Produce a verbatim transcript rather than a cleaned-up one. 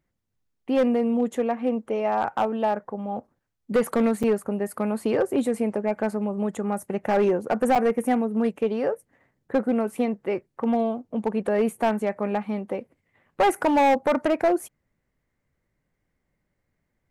tienden mucho la gente a hablar como desconocidos con desconocidos y yo siento que acá somos mucho más precavidos. A pesar de que seamos muy queridos, creo que uno siente como un poquito de distancia con la gente, pues como por precaución.